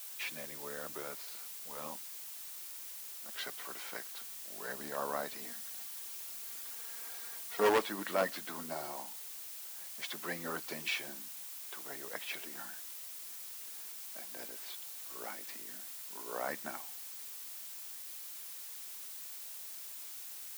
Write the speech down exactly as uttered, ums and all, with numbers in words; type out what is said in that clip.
anywhere, but, well, except for the fact where we are right here. So what we would like to do now is to bring your attention to where you actually are. And that is right here, right now.